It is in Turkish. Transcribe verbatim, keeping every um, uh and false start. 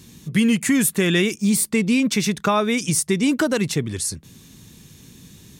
bin iki yüz T L'ye istediğin çeşit kahveyi istediğin kadar içebilirsin.